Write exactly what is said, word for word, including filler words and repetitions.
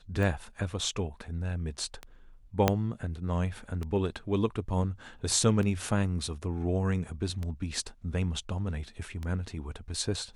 death ever stalked in their midst. Bomb and knife and bullet were looked upon as so many fangs of the roaring abysmal beast. They must dominate if humanity were to persist.